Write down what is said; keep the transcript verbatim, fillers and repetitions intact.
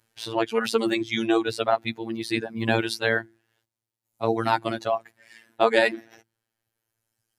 So like, what are some of the things you notice about people when you see them? You notice they're, oh, we're not going to talk. Okay.